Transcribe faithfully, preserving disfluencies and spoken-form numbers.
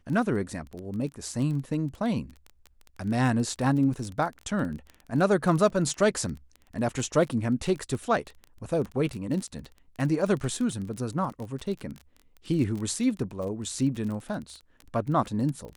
Another example will make the same thing plain. A man is standing with his back turned. Another comes up and strikes him, and after striking him takes to flight, without waiting an instant, and the other pursues him but does not overtake him. He who received the blow received an offense, but not an insult.